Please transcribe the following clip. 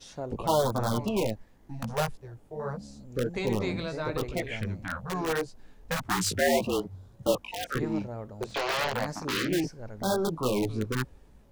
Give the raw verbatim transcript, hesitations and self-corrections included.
call of an idea they had left their forests, their kingdoms, the protection of their rulers, their prosperity, their poverty, the surrounding communities, and the graves of their